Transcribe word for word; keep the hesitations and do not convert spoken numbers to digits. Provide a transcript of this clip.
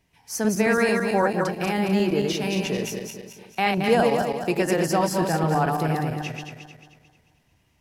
some very important and needed changes, and guilt because it has also done a lot of damage.